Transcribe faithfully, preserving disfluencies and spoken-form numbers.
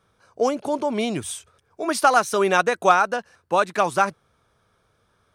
ou em condomínios. Uma instalação inadequada pode causar